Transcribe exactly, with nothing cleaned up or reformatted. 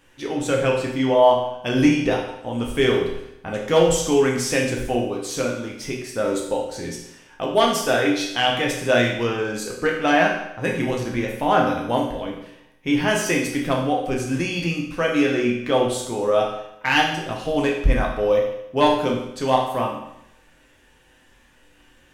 It also helps if you are a leader on the field, and a goal-scoring centre forward certainly ticks those boxes. At one stage, our guest today was a bricklayer. I think he wanted to be a fireman at one point. He has since become Watford's leading Premier League goal scorer and a Hornet pin-up boy. Welcome to Up Front.